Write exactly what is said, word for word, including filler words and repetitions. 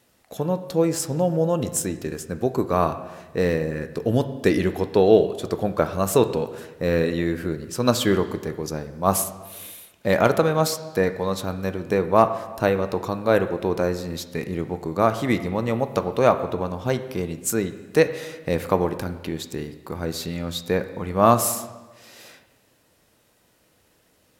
この問いそのものについてですね、僕が、えー、と思っていることをちょっと今回話そうというふうに、そんな収録でございます。えー、改めましてこのチャンネルでは、対話と考えることを大事にしている僕が日々疑問に思ったことや言葉の背景について、えー、深掘り探求していく配信をしております。